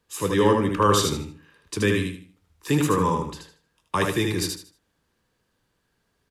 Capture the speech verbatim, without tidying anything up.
for the ordinary person to maybe think for a moment, I think is